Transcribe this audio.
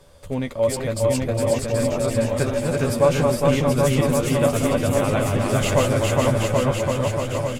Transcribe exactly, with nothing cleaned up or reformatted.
Elektronik auskennen. Das war schon das